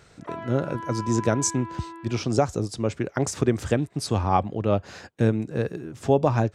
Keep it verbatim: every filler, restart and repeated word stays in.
Ne? Also diese ganzen, wie du schon sagst, also zum Beispiel Angst vor dem Fremden zu haben oder ähm, äh, Vorbehalt